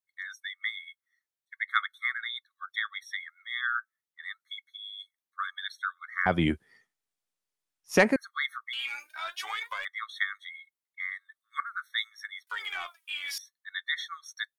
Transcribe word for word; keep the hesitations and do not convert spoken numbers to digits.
as they may, to become a candidate, or dare we say a mayor, an M P P, prime minister, what have you. Seconds away from being uh, joined by Adil Shamsi, and one of the things that he's bringing up is an additional st-